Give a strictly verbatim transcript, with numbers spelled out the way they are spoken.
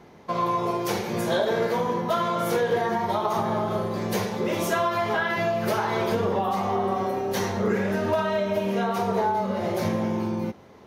เธอคงต้องแสดงออกไม่ใช่ให้ใครก็บอกหรือไว้เขาเดาเอง